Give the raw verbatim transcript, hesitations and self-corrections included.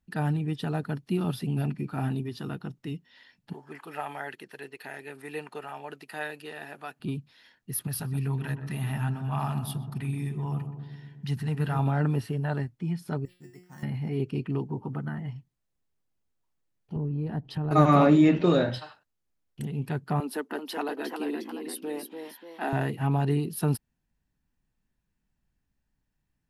कहानी भी चला करती है और सिंघन की कहानी भी चला करती है। तो बिल्कुल रामायण की तरह दिखाया गया, विलेन को रावण दिखाया गया है। बाकी इसमें सभी लोग रहते हैं, हनुमान, सुग्रीव और जितनी भी रामायण में सेना रहती है सब इसमें दिखाए हैं, एक एक लोगों को बनाए हैं। तो ये अच्छा लगा हाँ कि ये तो है। इनका कॉन्सेप्ट अच्छा लगा कि इसमें अ, हमारी संस्कृति